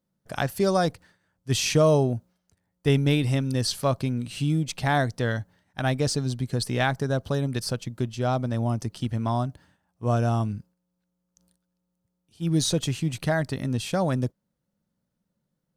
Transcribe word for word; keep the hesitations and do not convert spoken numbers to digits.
I feel like the show, they made him this fucking huge character, and I guess it was because the actor that played him did such a good job and they wanted to keep him on. But um, he was such a huge character in the show, and the